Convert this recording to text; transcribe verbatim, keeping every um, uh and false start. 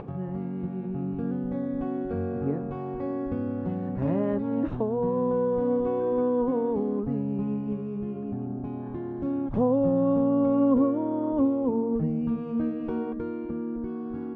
and holy, holy,